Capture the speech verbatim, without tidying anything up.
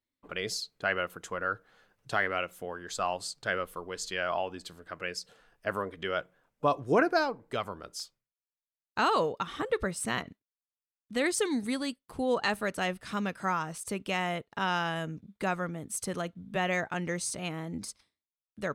companies, talking about it for Twitter, talking about it for yourselves, talking about it for Wistia, all these different companies. Everyone could do it. But what about governments? Oh, one hundred percent. There's some really cool efforts I've come across to get um, governments to like better understand their